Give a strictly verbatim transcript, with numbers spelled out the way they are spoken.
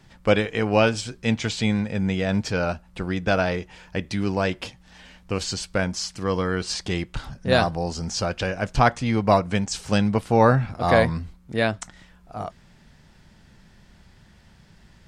But it, it was interesting in the end to to read that. I, I do like those suspense thrillers, escape yeah. novels and such. I, I've talked to you about Vince Flynn before. Okay. Um, yeah. Uh,